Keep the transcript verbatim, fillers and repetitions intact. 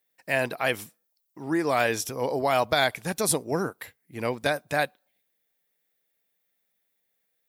And I've realized a, a while back that doesn't work. You know, that that